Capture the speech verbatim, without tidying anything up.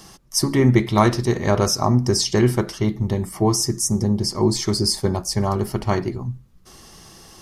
Zudem bekleidete er das Amt des stellvertretenden Vorsitzenden des Ausschusses für Nationale Verteidigung.